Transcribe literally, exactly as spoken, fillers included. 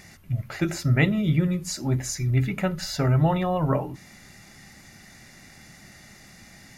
Includes many units with significant ceremonial roles.